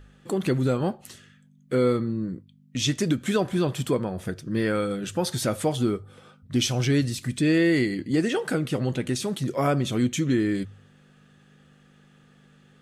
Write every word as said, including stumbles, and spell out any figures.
compte qu'à bout d'un moment, euh, j'étais de plus en plus dans le tutoiement en fait. Mais euh, je pense que c'est à force de d'échanger, discuter. Il y a des gens quand même qui remontent la question, qui disent ah mais sur YouTube les